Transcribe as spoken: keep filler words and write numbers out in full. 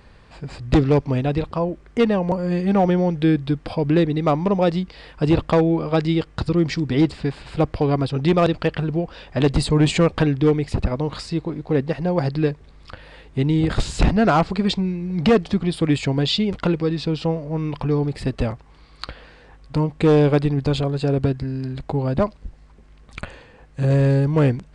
في الديفلوبمون هنا غادي يلقاو انورميمون دو دو بروبليم، يعني ما عمرهم غادي غادي يلقاو غادي يقدروا يمشيو بعيد في, في لا بروغراماسيون، ديما غادي يبقاو يقلبوا على دي سوليوشن يقلدوهم اكسيتيرا. دونك خص يكون عندنا حنا واحد، يعني خص حنا نعرفوا كيفاش نقاد دوك لي سوليوشن، ماشي نقلبوا هاد لي سوليوشن ونقلوهم اكسيتيرا. دونك غادي نبدا ان شاء الله تعالى بهذا الكور هذا. المهم